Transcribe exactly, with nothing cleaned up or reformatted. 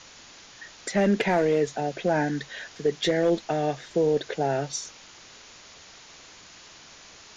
Ten carriers are planned for the Gerald R. Ford class.